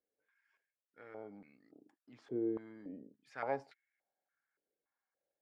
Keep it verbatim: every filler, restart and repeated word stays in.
Hem, il se ça reste